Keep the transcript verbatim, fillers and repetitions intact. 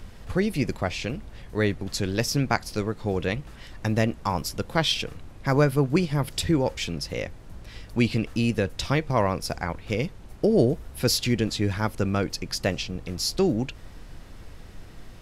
preview the question, we're able to listen back to the recording and then answer the question. However, we have two options here. We can either type our answer out here, or for students who have the Mote extension installed,